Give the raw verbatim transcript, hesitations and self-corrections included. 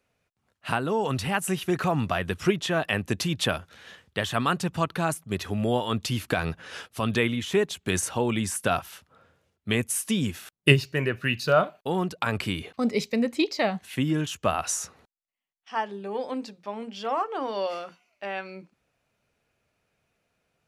Hallo und herzlich willkommen bei The Preacher and the Teacher, der charmante Podcast mit Humor und Tiefgang, von Daily Shit bis Holy Stuff. Mit Steve. Ich bin der Preacher. Und Anki. Und ich bin der Teacher. Viel Spaß. Hallo und buongiorno. Ähm,